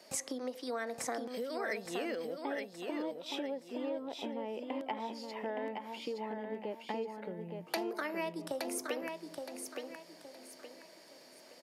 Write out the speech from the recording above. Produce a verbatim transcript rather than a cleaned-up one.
Scheme if you want to come. Who are you? Who are you? She was you, and I asked her if she wanted to get ice cream. I'm already getting spring. Already getting spring.